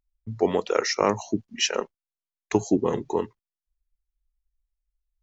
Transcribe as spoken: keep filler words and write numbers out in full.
با مادر شوهر خوب میشم، تو خوبم کن.